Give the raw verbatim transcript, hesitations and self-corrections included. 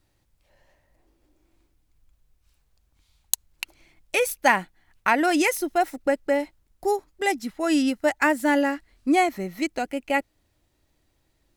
Ista alo Yesu ƒe fukpekpe, ku kple dziƒoyiyi ƒe azã la nye vevitɔ kekeake.